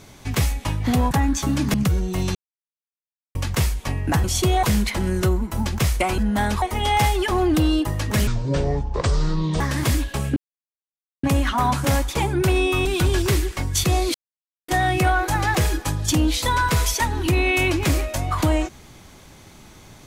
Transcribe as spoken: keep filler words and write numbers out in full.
我搬起你，满线红尘路，该满会有你为我带来美好和甜蜜。前世的缘，今生相遇。